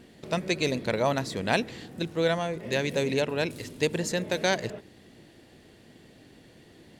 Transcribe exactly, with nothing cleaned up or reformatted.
Es importante que el encargado nacional del programa de habitabilidad rural esté presente acá.